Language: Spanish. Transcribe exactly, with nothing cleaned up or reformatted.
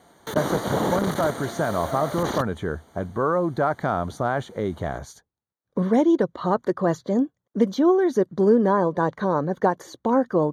That's up to twenty-five percent off outdoor furniture at burrow.com slash ACAST. Ready to pop the question? The jewelers at Blue Nile dot com have got sparkle